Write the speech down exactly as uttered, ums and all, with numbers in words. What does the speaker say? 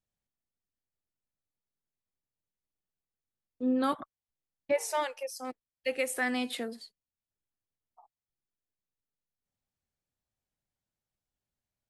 No, ¿qué son? ¿Qué son? ¿De qué están hechos?